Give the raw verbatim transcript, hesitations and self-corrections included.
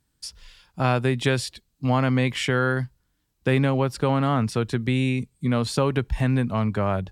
Uh, they just want to make sure they know what's going on. So to be, you know, so dependent on God